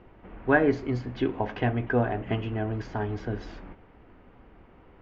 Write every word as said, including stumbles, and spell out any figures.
Where is Institute of Chemical and Engineering Sciences?